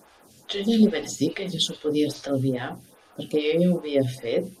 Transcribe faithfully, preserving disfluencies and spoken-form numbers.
Jo ja li vaig dir que ja s'ho podia estalviar, perquè jo ja ho havia fet.